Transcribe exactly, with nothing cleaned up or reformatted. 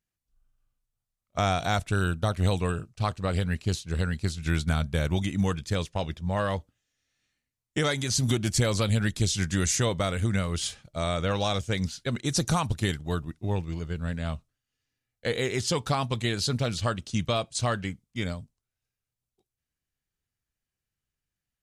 uh, after Doctor Hilder talked about Henry Kissinger. Henry Kissinger is now dead. We'll get you more details probably tomorrow. If I can get some good details on Henry Kissinger, do a show about it, who knows? Uh, there are a lot of things. I mean, it's a complicated world, world we live in right now. It, it's so complicated. Sometimes it's hard to keep up. It's hard to, you know,